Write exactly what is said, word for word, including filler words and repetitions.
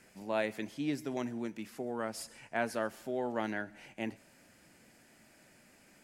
life, and he is the one who went before us as our forerunner, and